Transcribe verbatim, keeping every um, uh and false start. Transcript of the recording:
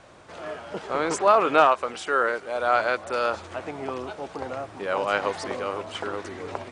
I mean, it's loud enough, I'm sure. At, at, at uh, I think he'll open it up. Yeah, well, I hope so. I hope, sure hope he will.